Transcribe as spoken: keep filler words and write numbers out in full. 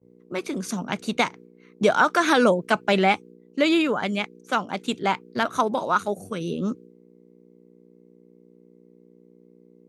ไม่ถึงสองอาทิตย์อะเดี๋ยวอ้อก็ฮัลโหลกลับไปแล้วแล้วอยู่ๆอันเนี้ยสองอาทิตย์แล้วแล้วเขาบอกว่าเขาเคว้ง